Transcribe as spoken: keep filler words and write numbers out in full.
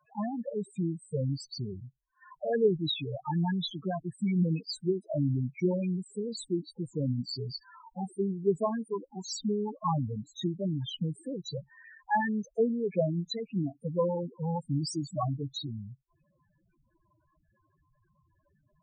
And a few friends too. Earlier this year, I managed to grab a few minutes with Amy during the first week's performances of the revival of Small Islands to the National Theatre, and Amy again taking up the role of Missus Ryder too.